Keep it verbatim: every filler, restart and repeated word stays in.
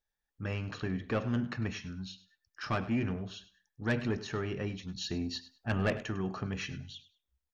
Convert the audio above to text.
may include government commissions, tribunals, regulatory agencies, and electoral commissions.